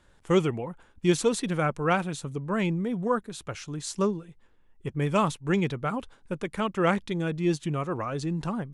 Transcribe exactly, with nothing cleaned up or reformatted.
Furthermore, the associative apparatus of the brain may work especially slowly. It may thus bring it about that the counteracting ideas do not arise in time.